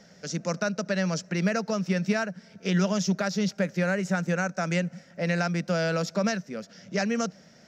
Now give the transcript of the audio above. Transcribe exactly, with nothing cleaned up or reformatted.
Y por tanto tenemos primero concienciar y luego en su caso inspeccionar y sancionar también en el ámbito de los comercios. Y al mismo